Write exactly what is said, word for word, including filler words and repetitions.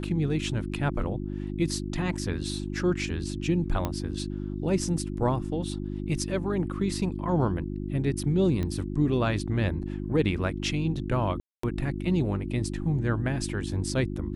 accumulation of capital, its taxes, churches, gin palaces, licensed brothels, its ever-increasing armament, and its millions of brutalized men ready like chained dogs to attack anyone against whom their masters incite them.